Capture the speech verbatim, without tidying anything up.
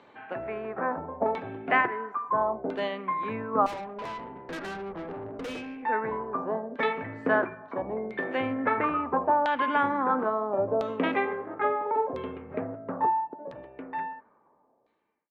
The fever, that is something you all know. Fever isn't such a new thing. Fever started long ago.